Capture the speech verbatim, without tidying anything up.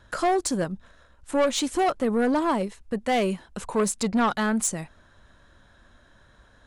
called to them, for she thought they were alive, but they, of course, did not answer.